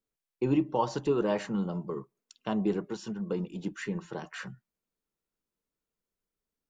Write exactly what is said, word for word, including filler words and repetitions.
Every positive rational number can be represented by an Egyptian fraction.